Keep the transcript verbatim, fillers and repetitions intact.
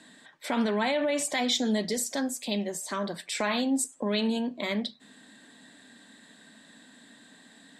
From the railway station in the distance came the sound of trains ringing and